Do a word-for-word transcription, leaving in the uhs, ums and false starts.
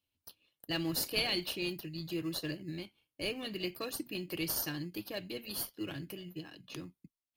La moschea al centro di Gerusalemme è una delle cose più interessanti che abbia visto durante il viaggio.